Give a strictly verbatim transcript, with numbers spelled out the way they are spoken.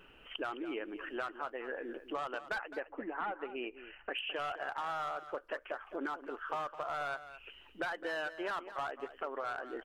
الإسلامية من خلال هذه الإطلالة بعد كل هذه الشائعات والتكهنات الخاطئة، بعد غياب قائد الثورة